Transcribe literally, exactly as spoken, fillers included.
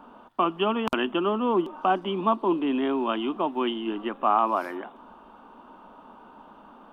အော်ပြောလို့ရတယ်ကျွန်တော်တို့ပါတီမှတ်ပုံတင်တဲ့ဟိုကရွေးကောက်ပွဲကြီးရပါပါတယ်ဗျ